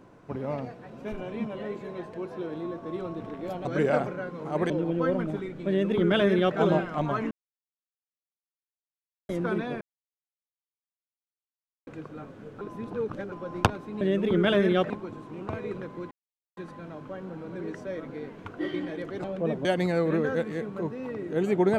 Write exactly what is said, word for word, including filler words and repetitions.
முடியும் சார். நிறைய நல்ல விஷயங்கள் ஸ்போர்ட்ஸ்ல வெளியில தெரிய வந்துட்டு இருக்கு. ஆனா பயப்படுறாங்க. அப்படி அப்பாயின்ட்மென்ட் சொல்லிருக்கீங்க. கொஞ்சம் எந்திரிங்க மேல எந்திரிங்க. ஆமா ஆமா சிஸ்டம் பாத்தீங்கன்னா கொஞ்சம் எந்திரிங்க மேல எந்திரிங்க. முன்னாடி இந்த கோச்சஸ்க்கான அப்பாயின்ட்மென்ட் வந்து மிஸ் ஆயிருக்கு. அப்படி நிறைய பேர் வந்து நீங்க ஒரு எழுதி கொடுங்க.